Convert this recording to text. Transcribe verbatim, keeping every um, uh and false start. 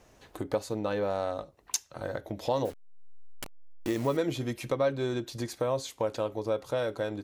que personne n'arrive à, à, à comprendre. Et moi-même, j'ai vécu pas mal de, de petites expériences, je pourrais te les raconter après, quand même, des